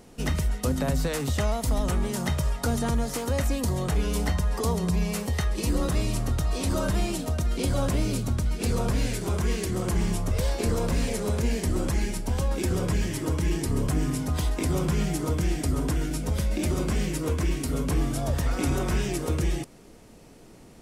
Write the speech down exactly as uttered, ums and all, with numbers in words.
But I say sure for me, cause I know say waiting go be, go be, it go be, it go be, it go be, it go be, it go be, it go be, it go be, it go be, it go be, it go be, it go be, it go be, it go be, it go be, it go be, it go be, it go be, it go be, it go be, it go be.